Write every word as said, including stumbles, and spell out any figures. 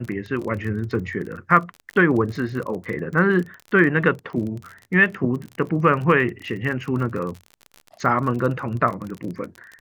别是完全是正确的，它对文字是 OK 的，但是对于那个图，因为图的部分会显现出那个闸门跟通道那个部分，